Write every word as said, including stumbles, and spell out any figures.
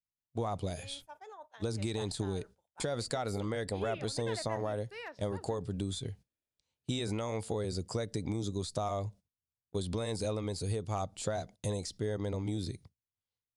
Bois Plage. Let's get into it. Travis Scott is an American rapper, singer, songwriter, and record producer. He is known for his eclectic musical style, which blends elements of hip-hop, trap, and experimental music.